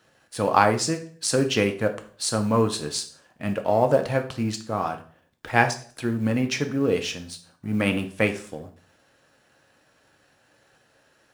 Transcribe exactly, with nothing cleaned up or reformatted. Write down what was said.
So Isaac, so Jacob, so Moses, and all that have pleased God, passed through many tribulations, remaining faithful.